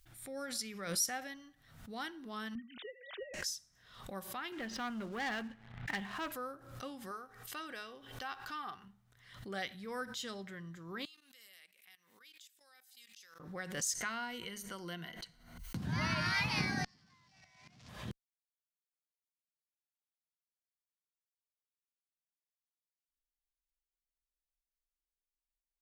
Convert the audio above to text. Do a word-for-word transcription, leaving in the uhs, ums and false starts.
four zero seven, one one six, or find us on the web at hover over photo dot com. Let your children dream big and reach for a future where the sky is the limit.